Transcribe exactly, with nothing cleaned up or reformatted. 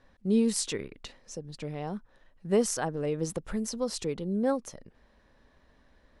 "New Street," said Mister Hale. "This, I believe, is the principal street in Milton."